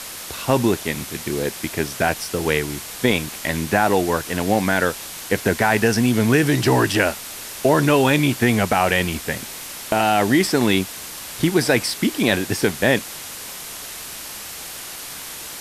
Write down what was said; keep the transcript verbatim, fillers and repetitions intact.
publican to do it because that's the way we think, and that'll work. And it won't matter if the guy doesn't even live in Georgia or know anything about anything. Uh, recently, he was like speaking at this event,